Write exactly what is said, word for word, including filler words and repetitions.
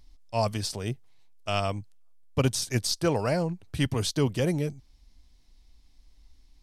obviously, um, but it's it's still around. People are still getting it.